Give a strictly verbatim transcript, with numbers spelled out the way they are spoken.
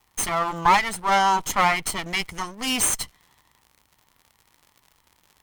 So might as well try to make the least